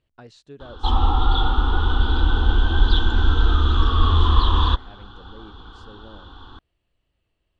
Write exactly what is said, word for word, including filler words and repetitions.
I stood outside for having delayed me so long.